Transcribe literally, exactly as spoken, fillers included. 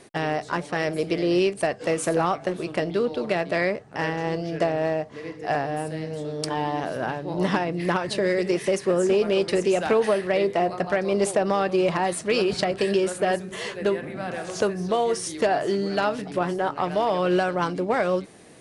Uh, I firmly believe that there's a lot that we can do together, and uh, um, uh, I'm not sure if this will lead me to the approval rate that the Prime Minister Modi has reached. I think it's the, the, the most uh, loved one of all around the world.